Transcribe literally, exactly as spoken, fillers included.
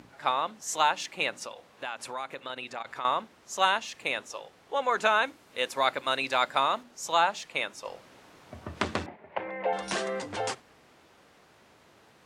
com slash cancel. That's rocketmoney.com slash cancel. One more time, it's rocketmoney.com slash cancel.